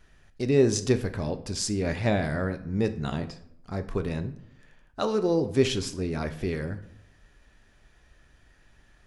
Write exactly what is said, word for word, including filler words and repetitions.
"It is difficult to see a hare at midnight," I put in, a little viciously, I fear.